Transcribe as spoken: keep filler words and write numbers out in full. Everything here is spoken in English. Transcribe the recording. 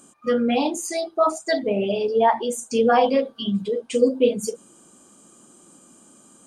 The main sweep of the Bay Area is divided into two principal